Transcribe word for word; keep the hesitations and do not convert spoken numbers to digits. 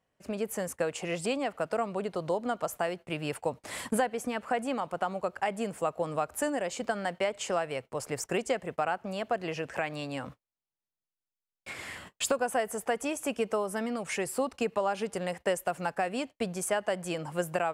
медицинское учреждение, в котором будет удобно поставить прививку. Запись необходима, потому как один флакон вакцины рассчитан на пять человек. После вскрытия препарат не подлежит хранению. Что касается статистики, то за минувшие сутки положительных тестов на ковид пятьдесят один, выздоровлений